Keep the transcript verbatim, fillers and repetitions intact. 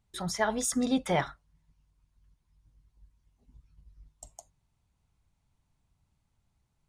son service militaire.